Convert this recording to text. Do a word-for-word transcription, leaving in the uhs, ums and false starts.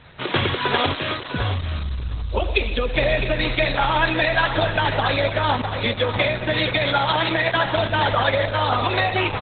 जो केसरी के लाल मेरा छोटा सा ये काम, जो केसरी के लाल मेरा छोटा सा ये काम, मेरी